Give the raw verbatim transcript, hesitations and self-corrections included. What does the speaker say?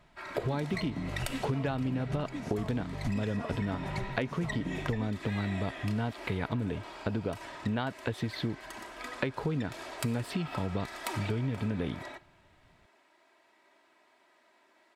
ꯈ꯭ꯋꯥꯏꯗꯒꯤ ꯈꯨꯟꯗꯥꯃꯤꯟꯅꯕ ꯑꯣꯏꯕꯅ ꯃꯔꯝ ꯑꯗꯨꯅ ꯑꯩꯈꯣꯏꯒꯤ ꯇꯣꯉꯥꯟ ꯇꯣꯉꯥꯟꯕ ꯅꯥꯠ ꯀꯌꯥ ꯑꯃ ꯂꯩ ꯑꯗꯨꯒ ꯅꯥꯠ ꯑꯁꯤꯁꯨ ꯑꯩꯈꯣꯏꯅ ꯉꯁꯤ ꯐꯥꯎꯕ ꯂꯣꯏꯅꯗꯨꯅ ꯂꯩ꯫